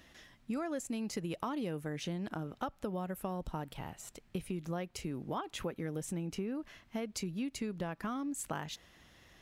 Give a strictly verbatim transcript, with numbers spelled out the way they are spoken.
You're listening to the audio version of Up the Waterfall podcast. If you'd like to watch what you're listening to, head to youtube dot com slash